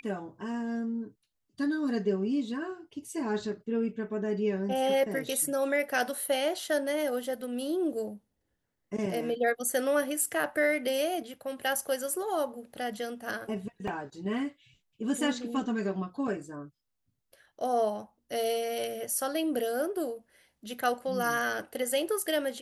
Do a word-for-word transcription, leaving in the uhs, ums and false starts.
Então, ahn, tá na hora de eu ir já? O que que você acha para eu ir para a padaria antes que É, porque feche? senão o mercado fecha, né? Hoje é domingo. É É, melhor você não arriscar perder de comprar as coisas logo para adiantar. é verdade, né? E você acha que Uhum. falta mais alguma coisa? Ó, é, só lembrando de Hum, calcular trezentos gramas